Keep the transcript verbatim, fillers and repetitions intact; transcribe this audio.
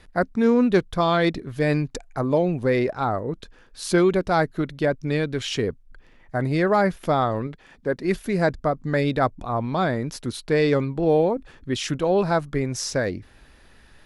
At noon the tide went a long way out, so that I could get near the ship, and here I found that if we had but made up our minds to stay on board, we should all have been safe.